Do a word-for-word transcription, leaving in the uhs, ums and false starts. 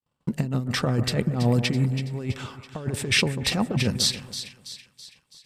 and untried technology, namely artificial intelligence.